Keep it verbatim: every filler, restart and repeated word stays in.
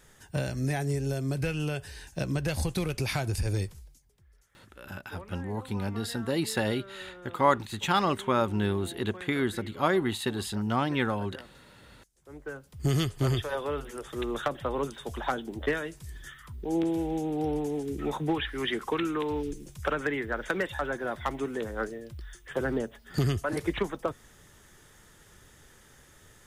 يعني مدى مدى خطورة الحادث هذا. Have been working on this, and they say, according to Channel twelve News, it appears that the Irish citizen nine-year-old شوية غرز في الخمسة غرز فوق الحاجب نتاعي وخبوش في وجهي كله ترذريز يعني فماش حاجة جراف الحمد لله يعني سلامات. يعني كي تشوف التص